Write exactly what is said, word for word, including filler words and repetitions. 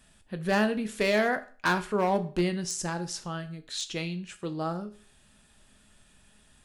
Had Vanity Fair, after all, been a satisfying exchange for love?